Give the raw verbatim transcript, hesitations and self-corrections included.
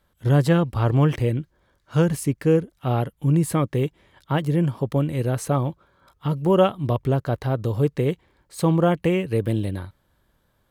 ᱨᱟᱡᱟ ᱵᱷᱟᱨᱢᱚᱞ ᱴᱷᱮᱱ ᱦᱟᱨ ᱥᱤᱠᱟᱹᱨ ᱟᱨ ᱩᱱᱤ ᱥᱟᱣᱛᱮ ᱟᱡᱨᱮᱱ ᱦᱚᱯᱚᱱ ᱮᱨᱟ ᱥᱟᱣ ᱟᱠᱵᱚᱨᱟᱜ ᱵᱟᱯᱞᱟ ᱠᱟᱛᱷᱟ ᱫᱚᱦᱚᱭ ᱛᱮ ᱥᱚᱢᱨᱟᱴ ᱮ ᱨᱮᱵᱮᱱ ᱞᱮᱱᱟ ᱾